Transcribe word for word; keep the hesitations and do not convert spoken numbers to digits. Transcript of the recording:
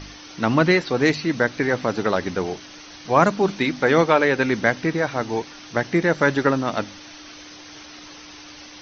ನಮ್ಮದೇ ಸ್ವದೇಶಿ ಬ್ಯಾಕ್ಟೀರಿಯಾ ಫಾಜುಗಳಾಗಿದ್ದವು. ವಾರಪೂರ್ತಿ ಪ್ರಯೋಗಾಲಯದಲ್ಲಿ ಬ್ಯಾಕ್ಟೀರಿಯಾ ಹಾಗೂ ಬ್ಯಾಕ್ಟೀರಿಯಾ ಫಾಜುಗಳನ್ನು